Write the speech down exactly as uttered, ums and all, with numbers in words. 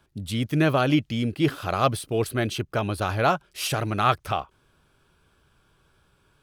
جیتنے والی ٹیم کی خراب اسپورٹس مین شپ کا مظاہرہ شرمناک تھا۔